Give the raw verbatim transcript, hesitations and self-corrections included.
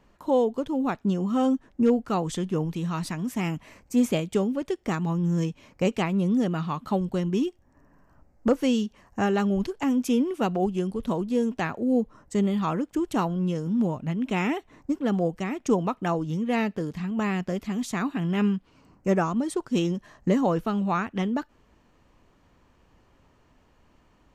khô có thu hoạch nhiều hơn, nhu cầu sử dụng thì họ sẵn sàng chia sẻ chốn với tất cả mọi người, kể cả những người mà họ không quen biết. Bởi vì à, là nguồn thức ăn chính và bổ dưỡng của thổ dân Tà U, cho nên họ rất chú trọng những mùa đánh cá, nhất là mùa cá truồng bắt đầu diễn ra từ tháng ba tới tháng sáu hàng năm. Do đó mới xuất hiện lễ hội văn hóa đánh bắt.